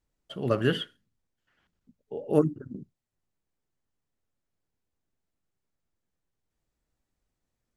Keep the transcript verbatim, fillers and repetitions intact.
olabilir. O, o-